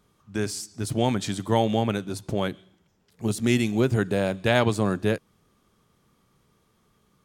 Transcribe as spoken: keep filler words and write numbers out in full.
this this woman, she's a grown woman at this point, was meeting with her dad. Dad was on her death.